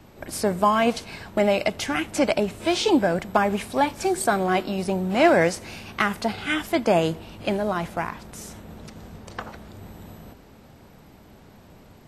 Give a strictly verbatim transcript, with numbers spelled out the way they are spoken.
survived when they attracted a fishing boat by reflecting sunlight using mirrors after half a day in the life rafts.